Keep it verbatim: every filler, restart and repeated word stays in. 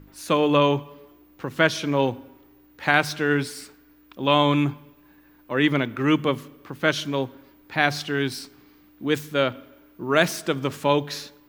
solo, professional pastors, alone, or even a group of professional pastors with the rest of the folks